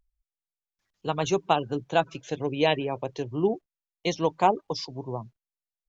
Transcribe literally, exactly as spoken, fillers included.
La major part del tràfic ferroviari a Waterloo és local o suburbà.